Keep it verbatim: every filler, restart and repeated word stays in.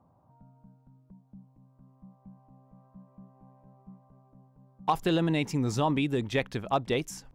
After eliminating the zombie, the objective updates.